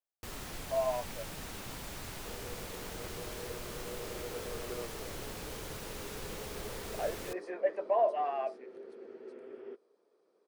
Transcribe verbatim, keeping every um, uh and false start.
Oh, okay. It's, it's about uh,